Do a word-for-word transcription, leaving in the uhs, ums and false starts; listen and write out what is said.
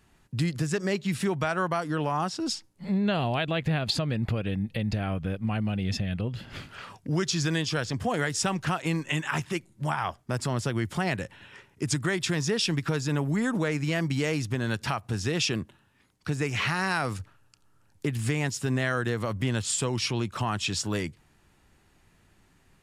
Do you, does it make you feel better about your losses? No, I'd like to have some input in, into how the, my money is handled. Which is an interesting point, right? Some in, and I think, wow, that's almost like we planned it. It's a great transition because in a weird way, the N B A has been in a tough position because they have advanced the narrative of being a socially conscious league.